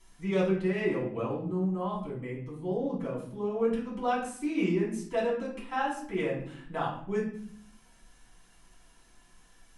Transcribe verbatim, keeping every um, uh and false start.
The other day, a well-known author made the Volga flow into the Black Sea instead of the Caspian. Now, with